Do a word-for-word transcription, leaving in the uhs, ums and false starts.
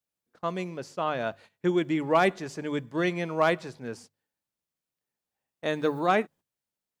coming Messiah who would be righteous and who would bring in righteousness. And the right